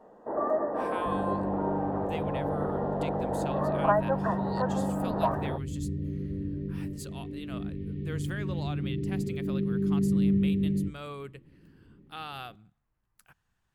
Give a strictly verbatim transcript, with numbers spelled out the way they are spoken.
how they would ever dig themselves out of that hole. It just felt like there was just this, you know, there was very little automated testing. I felt like we were constantly in maintenance mode. Um,